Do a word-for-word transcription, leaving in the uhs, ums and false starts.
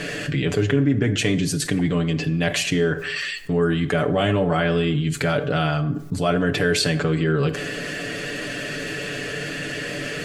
if there's going to be big changes, it's going to be going into next year, where you've got Ryan O'Reilly, you've got um, Vladimir Tarasenko here. Like,